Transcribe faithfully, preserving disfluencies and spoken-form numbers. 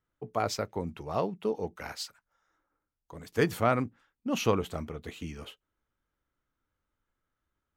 pasa con tu auto o casa. Con State Farm no solo están protegidos,